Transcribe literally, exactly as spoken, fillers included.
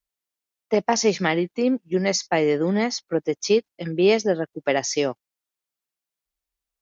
Té passeig marítim i un espai de dunes protegit en vies de recuperació.